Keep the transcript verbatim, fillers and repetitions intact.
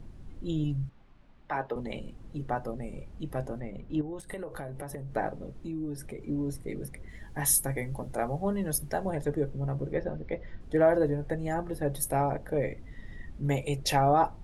Y patoné, y patoné, y patoné, y busque local para sentarnos, y busque, y busque, y busque, hasta que encontramos uno y nos sentamos. Él se pidió como una hamburguesa, no sé qué. Yo la verdad, yo no tenía hambre, o sea, yo estaba que me echaba